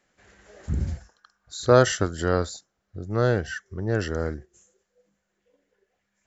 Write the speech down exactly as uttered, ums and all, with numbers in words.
саша джаз знаешь мне жаль